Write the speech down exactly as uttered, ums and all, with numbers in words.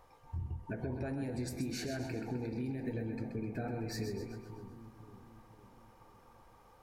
La compagnia gestisce anche alcune linee della metropolitana di Seul.